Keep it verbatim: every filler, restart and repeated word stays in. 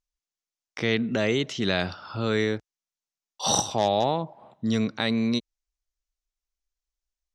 Cái đấy thì là hơi khó, nhưng anh nghĩ